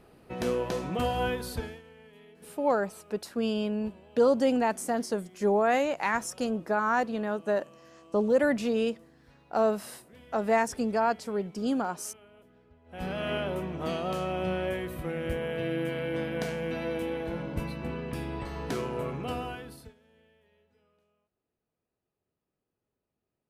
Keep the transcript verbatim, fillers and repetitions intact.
Forth between building that sense of joy, asking God, you know, the, the liturgy of, of asking God to redeem us. And my friend, you're my